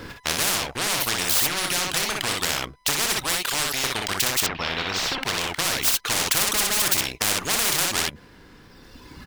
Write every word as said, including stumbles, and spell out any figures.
Now, we're offering a zero down payment program to get a great car vehicle protection plan at a super low price. Call Toco Warranty at one eight hundred